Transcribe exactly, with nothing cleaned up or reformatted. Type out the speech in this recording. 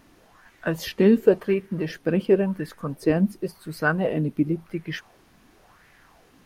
Als stellvertretende Sprecherin des Konzerns ist Susanne eine beliebte Gesprächspartnerin.